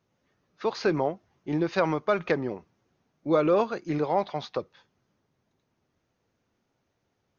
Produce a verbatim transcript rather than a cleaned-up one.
Forcément, il ne ferme pas le camion, ou alors il rentre en stop.